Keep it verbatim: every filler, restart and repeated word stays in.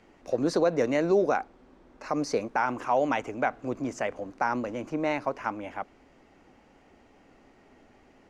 ผมรู้สึกว่าเดี๋ยวนี้ลูกอะทำเสียงตามเขาหมายถึงแบบหงุดหงิดใส่ผมตามเหมือนอย่างที่แม่เขาทำไงครับ